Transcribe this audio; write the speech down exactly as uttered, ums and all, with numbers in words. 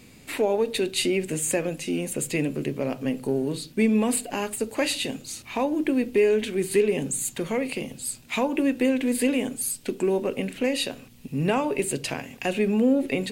Forward to achieve the seventeen Sustainable Development Goals, we must ask the questions. How do we build resilience to hurricanes? How do we build resilience to global inflation? Now is the time, as we move into